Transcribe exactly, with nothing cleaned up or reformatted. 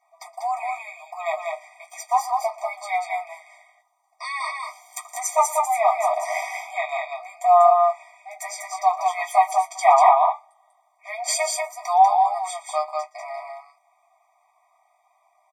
do góry i w ogóle w jaki sposób tam pójdziemy. Mm, to jest fascynujące. Nie wiem, mi to, mi to się podoba, że ja bardzo chciałam. No i dzisiaj się w domu na przykład